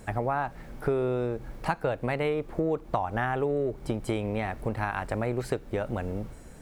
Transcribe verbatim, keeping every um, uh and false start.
นะครับว่าคือถ้าเกิดไม่ได้พูดต่อหน้าลูกจริงๆเนี่ยคุณทาอาจจะไม่รู้สึกเยอะเหมือน